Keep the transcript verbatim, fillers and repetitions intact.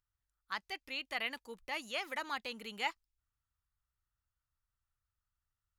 அத்தை ட்ரீட் தரேன்னு கூப்பிட்டா ஏன் விட மாட்டேங்கிறீங்க?